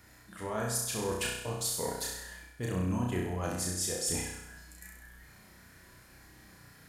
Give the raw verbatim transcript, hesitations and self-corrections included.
Christ Church, Oxford, pero no llegó a licenciarse.